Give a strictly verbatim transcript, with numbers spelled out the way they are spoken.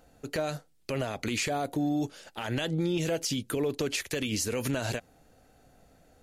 plná plyšáků a nad ní hrací kolotoč, který zrovna hraje.